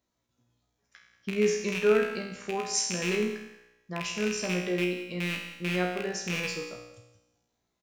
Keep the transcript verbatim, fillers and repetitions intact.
He is interred in Fort Snelling National Cemetery in Minneapolis, Minnesota.